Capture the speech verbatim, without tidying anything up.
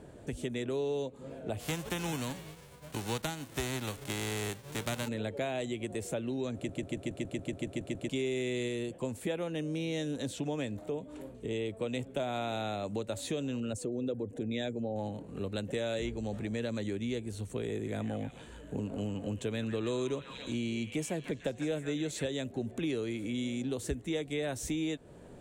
Te generó la gente en uno, tus votantes, los que te paran en la calle, que te saludan, que, que, que, que, que, que, que, que, que, que confiaron en mí en, en su momento, eh, con esta votación en una segunda oportunidad, como lo planteaba ahí, como primera mayoría, que eso fue, digamos, un, un, un tremendo logro, y que esas expectativas de ellos se hayan cumplido, y, y lo sentía que así.